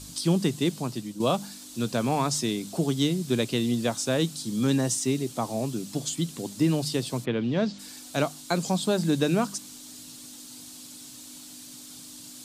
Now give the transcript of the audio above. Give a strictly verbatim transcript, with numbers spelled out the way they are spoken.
qui ont été pointés du doigt, notamment hein, ces courriers de l'Académie de Versailles qui menaçaient les parents de poursuites pour dénonciation calomnieuse. Alors, Anne-Françoise, le Danemark,